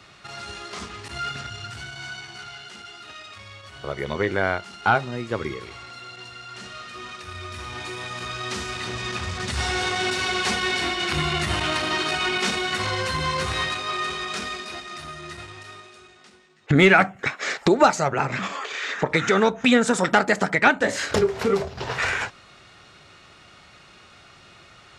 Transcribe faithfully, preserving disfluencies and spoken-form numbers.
Radionovela Ana y Gabriel. Mira, tú vas a hablar, porque yo no pienso soltarte hasta que cantes. Pero, pero...